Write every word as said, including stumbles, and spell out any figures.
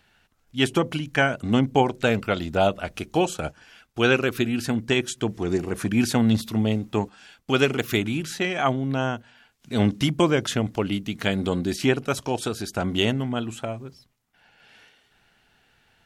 Y esto aplica, no importa en realidad a qué cosa. Puede referirse a un texto, puede referirse a un instrumento, puede referirse a, una, a un tipo de acción política en donde ciertas cosas están bien o mal usadas.